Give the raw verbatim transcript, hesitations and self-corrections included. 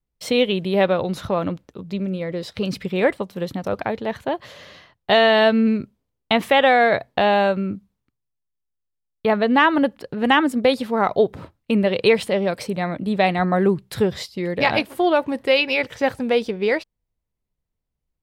serie, die hebben ons gewoon op, op die manier dus geïnspireerd. Wat we dus net ook uitlegden. Um, en verder... Um, ja, we namen, het, we namen het een beetje voor haar op. In de eerste reactie naar, die wij naar Marlou terugstuurden. Ja, ik voelde ook meteen eerlijk gezegd een beetje weerstand.